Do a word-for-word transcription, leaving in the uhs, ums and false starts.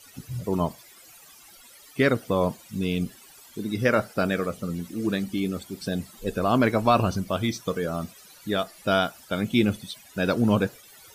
runo kertoo, niin jotenkin herättää Nerudasta uuden kiinnostuksen Etelä-Amerikan varhaisempaan historiaan. Ja tämä tällainen kiinnostus näitä unohdet,